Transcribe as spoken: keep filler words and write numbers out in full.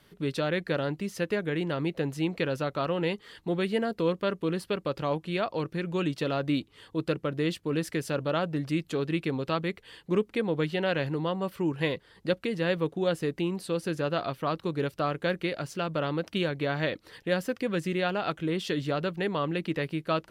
बेचारे करांती सत्यागढ़ी नामी तंजीम के रजाकारों ने मुबैना तौर पर पुलिस पर पथराव किया और फिर गोली चला दी। उत्तर प्रदेश पुलिस के सरबराह दिलजीत चौधरी के मुताबिक ग्रुप के मुबैना रहनुमा मफरूर हैं, जबकि जाए वकूआ से तीन सौ से ज्यादा अफराद को गिरफ्तार करके असला बरामद किया गया है। रियासत के वजीर आला अखिलेश यादव ने मामले की तहकीकात